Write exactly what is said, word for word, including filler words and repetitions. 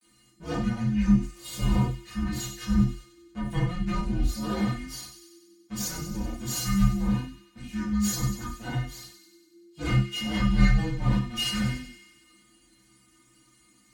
Youth saw curious truth, and found a devil's lies, a symbol of the single one, a human sacrifice. Yet, try blame on one machine.